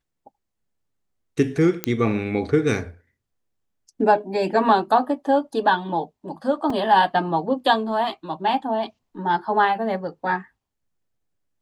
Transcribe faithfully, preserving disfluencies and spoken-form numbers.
Kích thước chỉ bằng một thước à? Vật gì có mà có kích thước chỉ bằng một một thước, có nghĩa là tầm một bước chân thôi ấy, một mét thôi ấy, mà không ai có thể vượt qua.